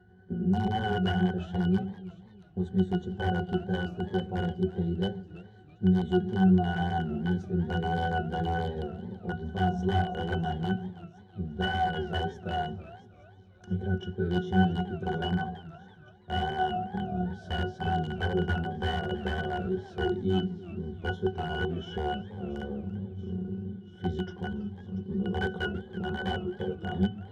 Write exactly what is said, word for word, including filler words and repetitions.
Os misalnya para kita setiap para kita ini menunjukkan mislim da je, da je od dva zla ovo manje, da zaista igrači koji već imaju neki programa sasvim dovoljno da, da se i posvete malo više fizičkom, rekao bih, na radu teretani.